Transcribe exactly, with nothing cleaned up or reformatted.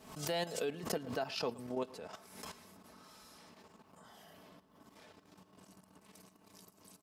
then a little dash of water.